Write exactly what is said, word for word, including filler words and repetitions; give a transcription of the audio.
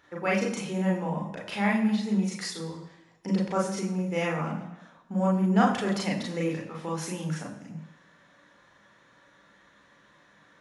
I waited to hear no more, but carrying me to the music stool and depositing me thereon, warned me not to attempt to leave it before singing something.